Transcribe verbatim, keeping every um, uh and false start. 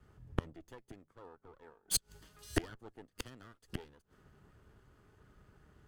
and detecting clerical errors. The applicant cannot gain a